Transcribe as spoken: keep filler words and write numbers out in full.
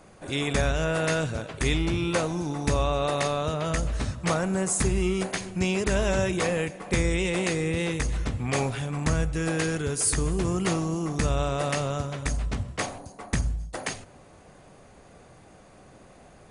ഇലാഹ ഇല്ലല്ലാഹ് മനസ്സിൽ നിറയട്ടെ മുഹമ്മദ് റസൂലുള്ളാഹ്.